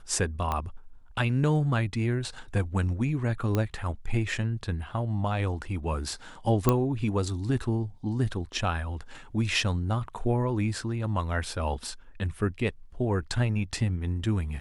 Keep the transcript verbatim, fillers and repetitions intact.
said Bob. "I know, my dears, that when we recollect how patient and how mild he was, although he was a little, little child, we shall not quarrel easily among ourselves, and forget poor Tiny Tim in doing it."